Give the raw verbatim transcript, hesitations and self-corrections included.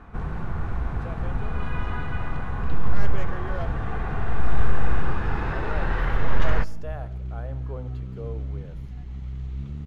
Alright, Baker, you're up. Alright, for my stack, I am going to go with